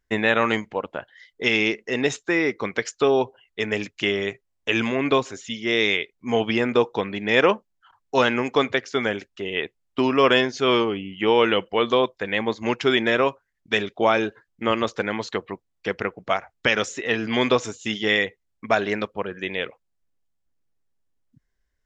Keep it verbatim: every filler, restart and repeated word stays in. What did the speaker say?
dinero no importa. Eh, en este contexto en el que el mundo se sigue moviendo con dinero, o en un contexto en el que tú, Lorenzo, y yo, Leopoldo, tenemos mucho dinero del cual no nos tenemos que, pre- que preocupar, pero sí, el mundo se sigue valiendo por el dinero.